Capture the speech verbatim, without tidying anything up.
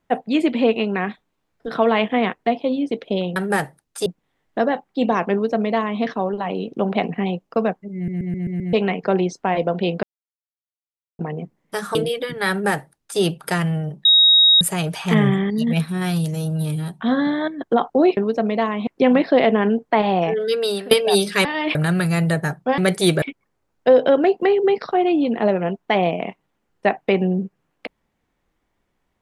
แบบยี่สิบเพลงเองนะคือเขาไลฟ์ให้อ่ะได้แค่ยี่สิบเพลงทำแบบจริงแล้วแบบกี่บาทไม่รู้จำไม่ได้ให้เขาไลฟ์ลงแผ่นให้ก็แบบอืเพลงไหนมก็ลิสต์ไปบางเพลงก็ประมาณเนี้ยแต่เขานี่ด้วยนะแบบจีบกันใส่แผ่อ่นนีไปาให้อะไรเงี้ยอ่าเราอุ้ยไม่รู้จำไม่ได้ยังไม่เคยอันนั้นแต่อืมไม่มีเคยไม่มีใครแบบใช่แบบนั้นเหมือนกันแต่แบบว่ามาจีบแบบเออเออไม่ไม่ไม่ค่อยได้ยินอะไรแบบนั้นแต่จะเป็น